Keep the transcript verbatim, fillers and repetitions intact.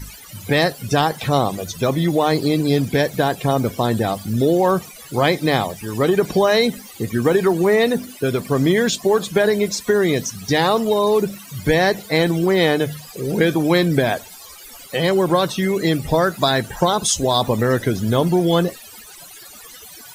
bet dot com. That's W Y N N bet dot com to find out more right now. If you're ready to play, if you're ready to win, they're the premier sports betting experience. Download, bet, and win with WynnBET. And we're brought to you in part by PropSwap, America's number one